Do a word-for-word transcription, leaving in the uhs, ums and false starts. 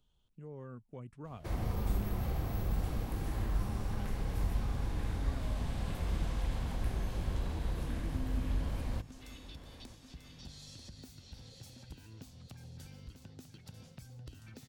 You're quite right.